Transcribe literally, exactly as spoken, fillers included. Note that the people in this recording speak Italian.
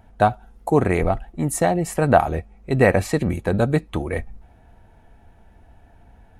correva in sede stradale ed era servita da vetture.